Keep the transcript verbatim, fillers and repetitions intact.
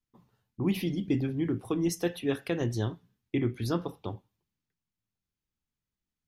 Louis-Philippe est devenu le premier statuaire canadien, et le plus important.